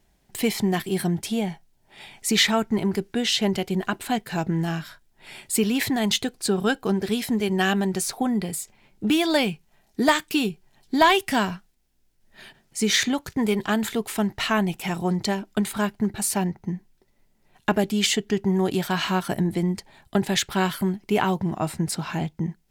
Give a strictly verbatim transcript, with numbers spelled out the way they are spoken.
pfiffen nach ihrem Tier. Sie schauten im Gebüsch hinter den Abfallkörben nach. Sie liefen ein Stück zurück und riefen den Namen des Hundes. »Billy! Lucky! Laika!« Sie schluckten den Anflug von Panik herunter und fragten Passanten. Aber die schüttelten nur ihre Haare im Wind und versprachen, die Augen offen zu halten.